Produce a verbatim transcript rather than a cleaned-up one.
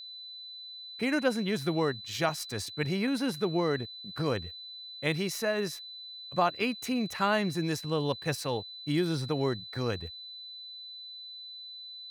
Peter doesn't use the word justice, but he uses the word good. And he says about eighteen times in this little epistle, he uses the word good.